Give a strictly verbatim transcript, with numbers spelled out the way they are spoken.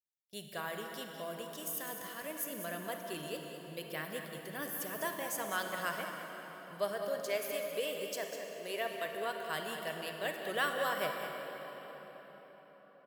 कि गाड़ी की बॉडी की साधारण सी मरम्मत के लिए मैकेनिक इतना ज्यादा पैसा मांग रहा है। वह तो जैसे बेहिचक मेरा बटुआ खाली करने पर तुला हुआ है।